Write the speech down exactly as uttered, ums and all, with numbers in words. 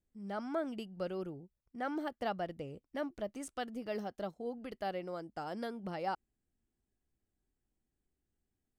ನಮ್ ಅಂಗ್ಡಿಗ್ ಬರೋರು ನಮ್ ಹತ್ರ ಬರ್ದೇ ನಮ್ ಪ್ರತಿಸ್ಪರ್ಧಿಗಳ್ ಹತ್ರ ಹೋಗ್ಬಿಡ್ತಾರೇನೋ ಅಂತ ನಂಗ್ ಭಯ.